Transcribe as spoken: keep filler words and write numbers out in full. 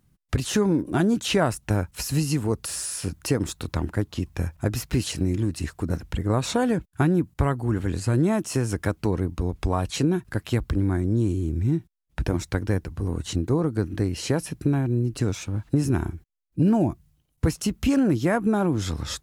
Причем они часто в связи вот с тем, что там какие-то обеспеченные люди их куда-то приглашали, они прогуливали занятия, за которые было плачено, как я понимаю, не ими, потому что тогда это было очень дорого, да и сейчас это, наверное, недешево, не знаю. Но постепенно я обнаружила,